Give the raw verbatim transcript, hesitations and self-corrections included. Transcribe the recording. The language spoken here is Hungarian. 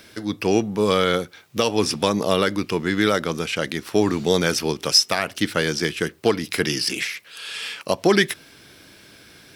Legutóbb Davosban, a legutóbbi világgazdasági fórumon ez volt a sztár kifejezés, hogy polikrízis. A polik